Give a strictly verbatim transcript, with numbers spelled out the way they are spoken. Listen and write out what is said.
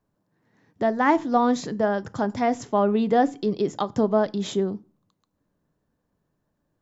the Life launched the contest for readers in its October issue